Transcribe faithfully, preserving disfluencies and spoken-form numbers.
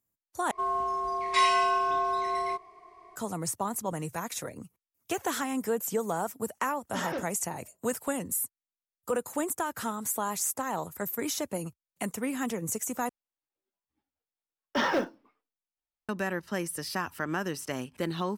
On responsible manufacturing. Get the high-end goods you'll love without the high price tag with Quince. Go to quince.com slash style for free shipping and three sixty-five. No better place to shop for Mother's Day than Whole